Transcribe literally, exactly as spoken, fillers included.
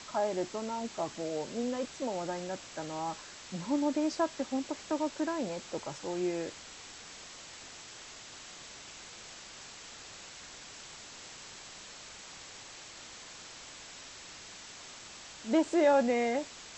帰るとなんかこうみんないつも話題になってたのは、日本の電車って本当人が暗いねとか、そういうですよね。